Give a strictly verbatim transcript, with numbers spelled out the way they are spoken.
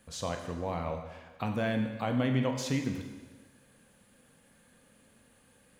aside for a while, and then I maybe not see them